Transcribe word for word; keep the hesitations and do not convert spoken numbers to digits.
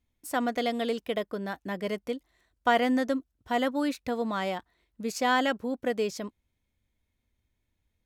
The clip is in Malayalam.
സമതലങ്ങളിൽ കിടക്കുന്ന നഗരത്തിൽ പരന്നതും ഫലഭൂയിഷ്ഠവുമായ വിശാലഭൂപ്രദേശം